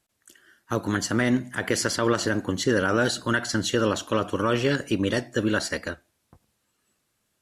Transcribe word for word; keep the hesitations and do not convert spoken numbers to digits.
Al començament, aquestes aules eren considerades una extensió de l'Escola Torroja i Miret de Vila-seca.